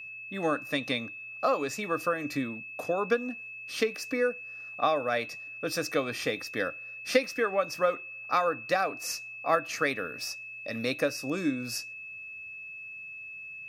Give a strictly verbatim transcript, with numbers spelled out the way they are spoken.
You weren't thinking, oh, is he referring to Corbin Shakespeare? All right, let's just go with Shakespeare. Shakespeare once wrote, "Our doubts are traitors, and make us lose